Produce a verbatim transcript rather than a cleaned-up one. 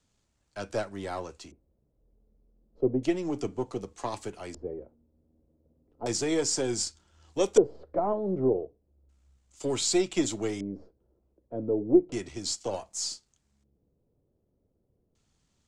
at that reality. So beginning with the book of the prophet Isaiah. Isaiah says, "Let the scoundrel forsake his ways and the wicked his thoughts."